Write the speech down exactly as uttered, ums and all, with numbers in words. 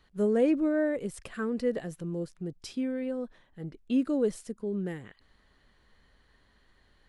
The laborer is counted as the most material and egoistical man.